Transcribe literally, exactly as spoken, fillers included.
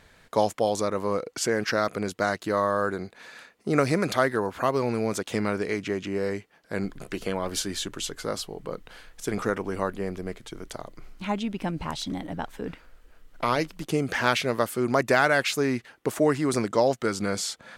golf balls out of a sand trap in his backyard. And, you know, him and Tiger were probably the only ones that came out of the A J G A and became obviously super successful. But it's an incredibly hard game to make it to the top. How did you become passionate about food? I became passionate about food. My dad actually, before he was in the golf business,